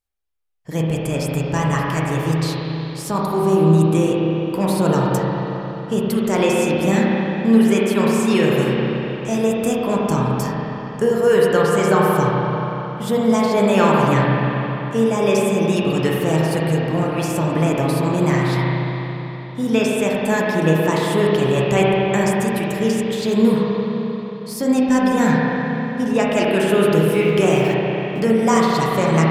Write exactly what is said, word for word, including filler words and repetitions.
répétait Stepan Arkadievitch, sans trouver une idée consolante. Et tout allait si bien, nous étions si heureux. Elle était contente, heureuse dans ses enfants. Je ne la gênais en rien, et la laissais libre de faire ce que bon lui semblait dans son ménage. Il est certain qu'il est fâcheux qu'elle ait été institutrice chez nous. Ce n'est pas bien. Il y a quelque chose de vulgaire, de lâche à faire la